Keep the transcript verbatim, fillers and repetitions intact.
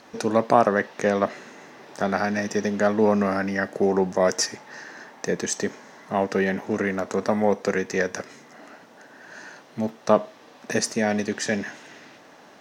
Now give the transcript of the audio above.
tulla parvekkeella. Täällähän ei tietenkään luonnonääniä kuulu, paitsi tietysti autojen hurina tuota moottoritietä. Mutta testiäänityksen